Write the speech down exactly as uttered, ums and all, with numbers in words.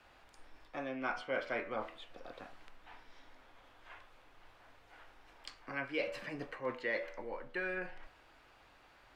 And then that's where it's like, well, just put that down. And I've yet to find a project I want to do.